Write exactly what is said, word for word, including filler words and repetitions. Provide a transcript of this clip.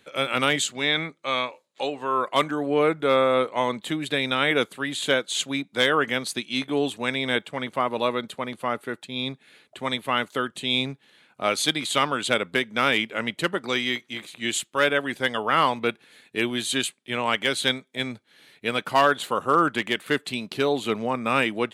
a, a nice win uh, over Underwood uh, on Tuesday night, a three-set sweep there against the Eagles, winning at twenty-five eleven, twenty-five fifteen, twenty-five thirteen. Uh, Sydney Summers had a big night. I mean, typically you, you you spread everything around, but it was just, you know, I guess in in, in the cards for her to get fifteen kills in one night. What